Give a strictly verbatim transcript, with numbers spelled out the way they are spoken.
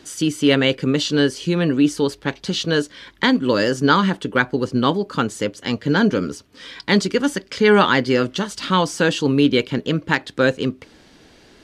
C C M A commissioners, human resource practitioners and lawyers now have to grapple with novel concepts and conundrums. And to give us a clearer idea of just how social media can impact both employees